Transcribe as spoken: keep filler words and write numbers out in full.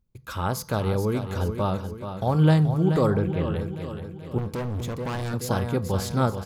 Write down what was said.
खास कार्यावळीक घालपाक ऑनलायन बूट ऑर्डर केल्ले, पूण ते म्हज्या पांयांक सारके बसनात.